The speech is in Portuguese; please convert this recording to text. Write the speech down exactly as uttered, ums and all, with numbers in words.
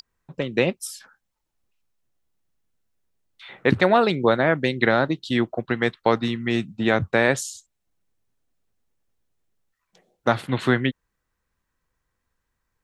Tem dentes? Ele tem uma língua, né? Bem grande, que o comprimento pode medir até s- na- no formigueiro.